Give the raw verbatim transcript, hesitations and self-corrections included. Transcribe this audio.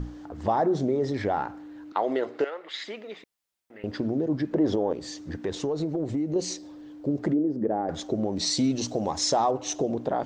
há vários meses já, aumentando significativamente o número de prisões de pessoas envolvidas com crimes graves, como homicídios, como assaltos, como tráfico